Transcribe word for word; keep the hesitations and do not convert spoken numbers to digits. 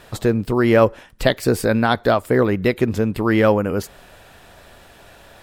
Austin three oh, Texas, and knocked out Fairleigh Dickinson three oh, and it was